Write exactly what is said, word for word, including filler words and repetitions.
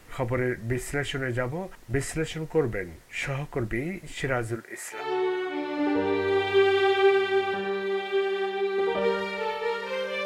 খবরের বিশ্লেষণে যাব, বিশ্লেষণ করবেন সহকর্মী সিরাজুল ইসলাম।